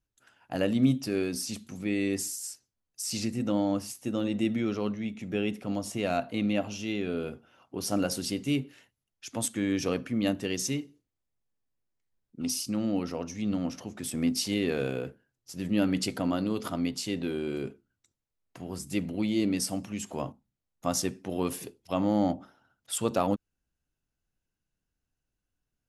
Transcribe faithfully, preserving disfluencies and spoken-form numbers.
À la limite, euh, si je pouvais, si j'étais dans, si c'était dans les débuts aujourd'hui, qu'Uber Eats commençait à émerger euh, au sein de la société, je pense que j'aurais pu m'y intéresser. Mais sinon, aujourd'hui, non, je trouve que ce métier, euh, c'est devenu un métier comme un autre, un métier de pour se débrouiller, mais sans plus, quoi. Enfin, c'est pour euh, f- vraiment, soit t'as